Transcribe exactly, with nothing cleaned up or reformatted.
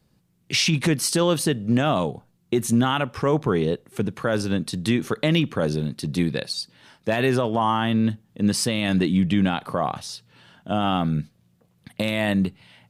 she could still have said, no, it's not appropriate for the president to do, for any president to do this. That is a line in the sand that you do not cross. Um, and